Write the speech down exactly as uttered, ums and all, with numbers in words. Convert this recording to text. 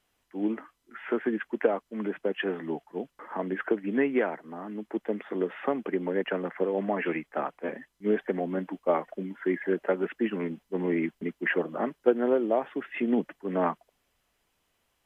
să se discute acum despre acest lucru. Am zis că vine iarna, nu putem să lăsăm primăria Cealaltă fără o majoritate. Nu este momentul ca acum să-i se tragă sprijinul domnului Nicu Șordan. P N L l-a susținut până acum.